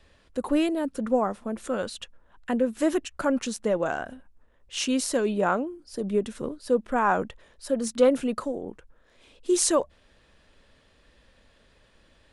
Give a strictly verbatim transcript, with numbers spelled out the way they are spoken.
The queen and the dwarf went first, and a vivid contrast they were. She so young, so beautiful, so proud, so disdainfully cold. He so